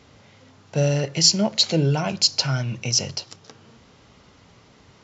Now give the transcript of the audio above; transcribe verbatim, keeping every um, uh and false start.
But it's not the light time, is it?